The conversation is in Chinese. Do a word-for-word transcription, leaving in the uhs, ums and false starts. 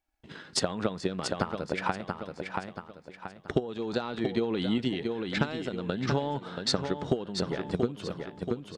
墙上写满大大的拆，大大的拆，大大的拆。破旧家具丢了一地，拆散的门窗像是破洞的眼睛跟嘴，眼睛跟嘴。